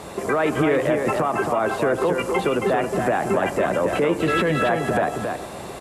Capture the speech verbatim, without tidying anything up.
Right here at the top of our circle, sort of back to back like that, okay? Just turn back to back.